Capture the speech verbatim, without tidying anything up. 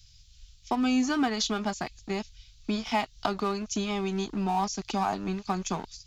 From a user management perspective, we had a growing team and we need more secure admin controls.